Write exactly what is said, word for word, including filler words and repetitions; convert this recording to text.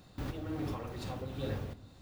พี่ไม่มีความรับผิดชอบเรื่องที่อะไร